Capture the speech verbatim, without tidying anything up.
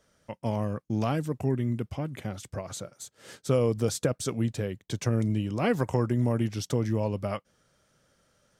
our live recording to podcast process. So the steps that we take to turn the live recording, Marty just told you all about.